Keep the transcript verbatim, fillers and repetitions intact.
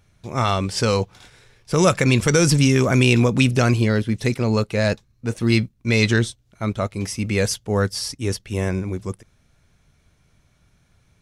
Um, so, so look, I mean, for those of you, I mean, what we've done here is we've taken a look at the three majors. I'm talking C B S Sports, E S P N, and we've looked at